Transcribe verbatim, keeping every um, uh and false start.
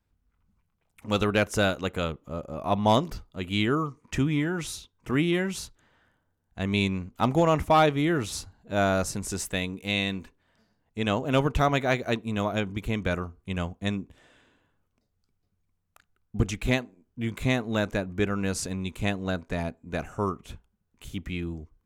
whether that's a, like a, a a month, a year, two years, three years. I mean, I'm going on five years uh, since this thing, and you know, and over time, I, I, I, you know, I became better, you know, and but you can't, you can't let that bitterness and you can't let that that hurt keep you